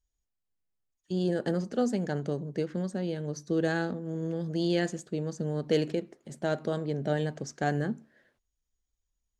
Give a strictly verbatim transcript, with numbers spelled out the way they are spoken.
Y a nosotros nos encantó, como te digo, fuimos a Villangostura unos días, estuvimos en un hotel que estaba todo ambientado en la Toscana.